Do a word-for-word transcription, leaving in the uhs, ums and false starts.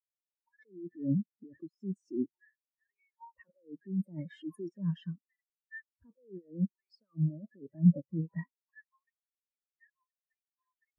这一点也不稀奇。他被钉在十字架上，他被人像魔鬼般的对待。